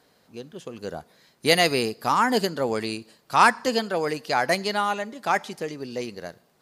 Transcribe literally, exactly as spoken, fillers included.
என்று சொல்கிறார். எனவே காணுகின்ற ஒளி காட்டுகின்ற ஒளிக்கு அடங்கினாலன்றி காட்சி தெளிவில்லைங்கிறார்.